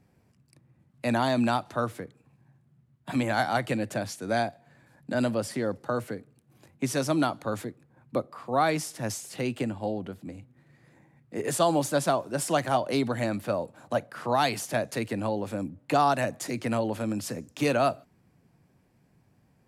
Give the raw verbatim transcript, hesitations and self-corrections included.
And I am not perfect. I mean, I, I can attest to that. None of us here are perfect. He says, I'm not perfect, but Christ has taken hold of me. It's almost, that's how, that's like how Abraham felt. Like Christ had taken hold of him. God had taken hold of him and said, get up.